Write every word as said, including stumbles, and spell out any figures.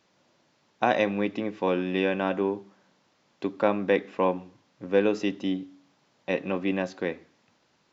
I am waiting for Leonardo to come back from Velocity at Novena Square